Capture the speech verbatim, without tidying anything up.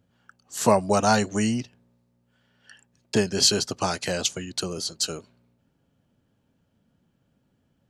from what I read, then this is the podcast for you to listen to.